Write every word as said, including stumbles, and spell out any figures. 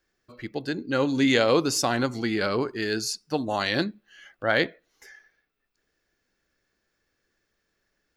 People didn't know Leo, the sign of Leo is the lion, right?